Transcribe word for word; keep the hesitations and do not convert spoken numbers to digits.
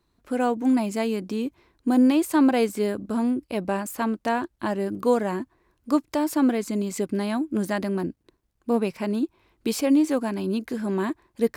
फोराव बुंनाय जायो दि मोन्नै साम्रायजो भंग एबा सामता आरो गौड़आ गुप्ता साम्रायजोनि जोबनायाव नुजादोंमोन, बबेखानि बिसोरनि जौगानायनि गोहोमा रोखा।